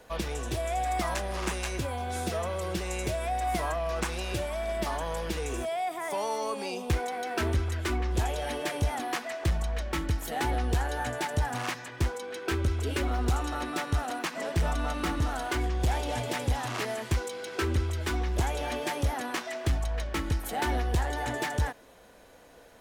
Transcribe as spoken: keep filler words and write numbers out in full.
Yeah. Only, yeah. Solely yeah. for me, yeah. Only yeah. for me. Yeah, yeah, yeah, yeah. Tell them la la la la. Even mama, mama, no drama, mama. Yeah, yeah, yeah, yeah, yeah. Yeah, yeah, yeah, yeah. Tell them la la la la.